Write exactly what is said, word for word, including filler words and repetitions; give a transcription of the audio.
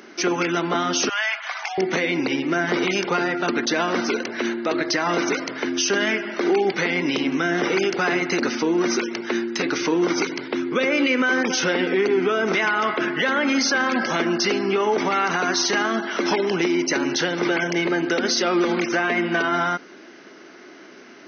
就为了麻睡，不陪你们一块包个饺子，包个饺子，睡不陪你们一块贴个福字，贴个福字，为你们春雨润苗，让衣裳环境有花香，红梨将成本，你们的笑容在哪？